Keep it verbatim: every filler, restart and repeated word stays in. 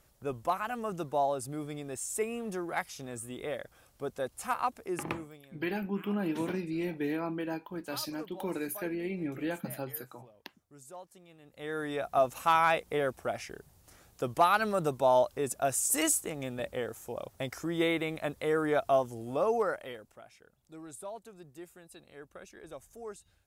The bottom of the ball is moving in the same direction as the air, but the top is moving in... Berak gutuna igorri die beheganberako eta senatuko ordezkariei neurriak azaltzeko. Resulting in an area of high air pressure. The bottom of the ball is assisting in the airflow and creating an area of lower air pressure. The result of the difference in air pressure is a force